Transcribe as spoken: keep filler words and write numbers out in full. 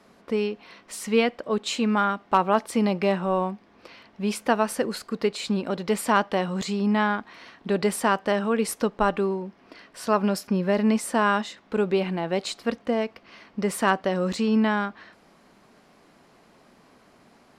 Svět očima Pavla Cinegeho. Výstava se uskuteční od desátého října do desátého listopadu. Slavnostní vernisáž proběhne ve čtvrtek desátého října